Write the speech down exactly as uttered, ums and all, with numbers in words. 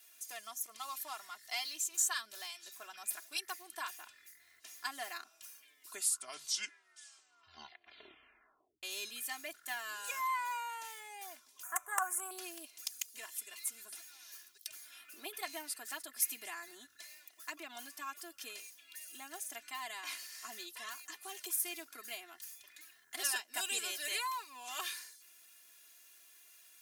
Questo è il nostro nuovo format, Alice in Soundland, con la nostra quinta puntata. Allora, quest'oggi Elisabetta. Yeah! Applausi! Grazie, grazie, viva me. Mentre abbiamo ascoltato questi brani, abbiamo notato che la nostra cara amica ha qualche serio problema. Adesso eh beh, capirete. Non esageriamo!